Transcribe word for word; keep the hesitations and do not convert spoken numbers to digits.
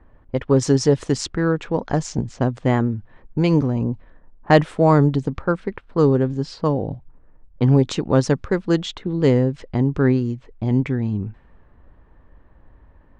It was as if the spiritual essence of them, mingling, had formed the perfect fluid of the soul, in which it was a privilege to live and breathe and dream.